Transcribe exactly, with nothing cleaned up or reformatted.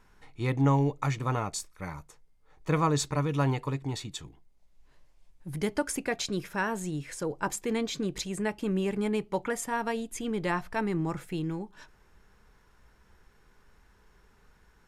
Jednou až dvanáctkrát. Trvaly zpravidla několik měsíců. V detoxikačních fázích jsou abstinenční příznaky mírněny poklesávajícími dávkami morfínu,